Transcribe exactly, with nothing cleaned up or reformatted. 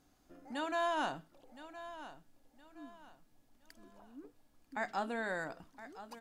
Nona! Nona! Nona! Our other, our other.